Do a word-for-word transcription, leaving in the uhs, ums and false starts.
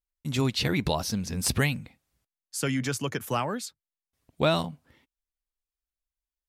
enjoy cherry blossoms in spring. So you just look at flowers? Well,